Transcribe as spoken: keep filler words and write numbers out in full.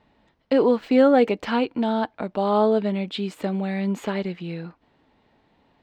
It will feel like a tight knot or ball of energy somewhere inside of you.